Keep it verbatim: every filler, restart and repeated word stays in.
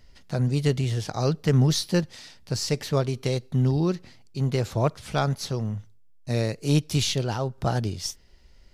dann wieder dieses alte Muster, dass Sexualität nur in der Fortpflanzung äh, ethisch erlaubbar ist.